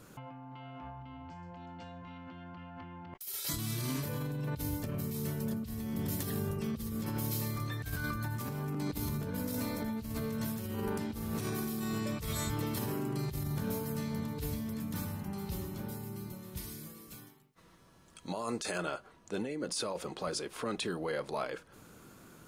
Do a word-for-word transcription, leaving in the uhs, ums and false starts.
Montana. The name itself implies a frontier way of life.